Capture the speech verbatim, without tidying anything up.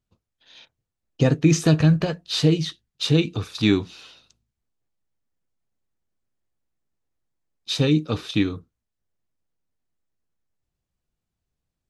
¿Qué artista canta Chase, Shade of You? Shade of You.